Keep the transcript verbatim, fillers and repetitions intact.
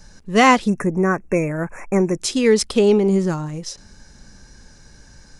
That he could not bear, and the tears came in his eyes.